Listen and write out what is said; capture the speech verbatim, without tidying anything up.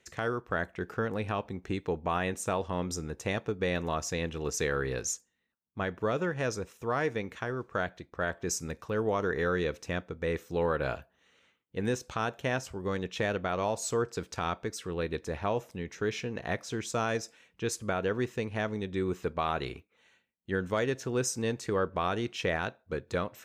chiropractor currently helping people buy and sell homes in the Tampa Bay and Los Angeles areas. My brother has a thriving chiropractic practice in the Clearwater area of Tampa Bay, Florida. In this podcast, we're going to chat about all sorts of topics related to health, nutrition, exercise, just about everything having to do with the body. You're invited to listen in to our body chat, but don't